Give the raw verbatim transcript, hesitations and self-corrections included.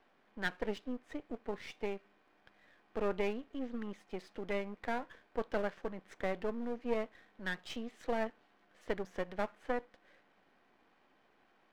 na tržnici u pošty. Prodej i v místě Studénka po telefonické domluvě na čísle sedm set dvacet